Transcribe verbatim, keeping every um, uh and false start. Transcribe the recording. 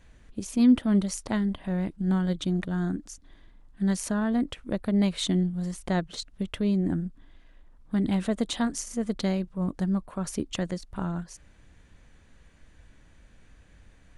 He seemed to understand her acknowledging glance, and a silent recognition was established between them whenever the chances of the day brought them across each other's paths.